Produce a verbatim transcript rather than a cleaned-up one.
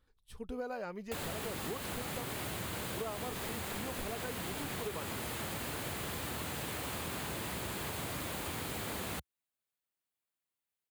ছোটবেলায় আমি যে খেলাটা রোজ খেলতাম, ওরা আমার সেই প্রিয় খেলাটাই নতুন করে বানিয়েছে।